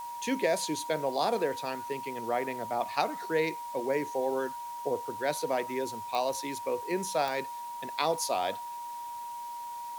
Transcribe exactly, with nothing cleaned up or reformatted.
two guests who spend a lot of their time thinking and writing about how to create a way forward for progressive ideas and policies, both inside and outside